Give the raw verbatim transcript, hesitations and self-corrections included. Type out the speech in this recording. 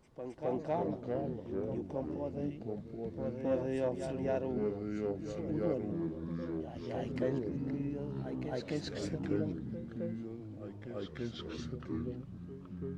espancar, e o cão pode, pode auxiliar o seguidor. Há cães que se atiram. Há cães que se atiram.